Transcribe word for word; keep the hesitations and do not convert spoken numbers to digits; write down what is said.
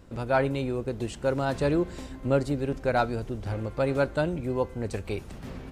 ભગાડીને યુવકે દુષ્કર્મ આચર્યું. મરજી વિરુદ્ધ કરાવ્યું હતું ધર્મ પરિવર્તન. યુવક નજરકેદ.